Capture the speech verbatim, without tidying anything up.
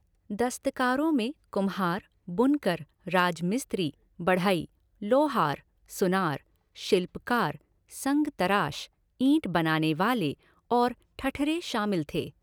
दस्तकारों में कुम्हार, बुनकर, राजमिस्त्री, बढ़ई, लोहार, सुनार, शिल्पकार, संग तराश, ईंट बनाने वाले और ठठरे शामिल थे।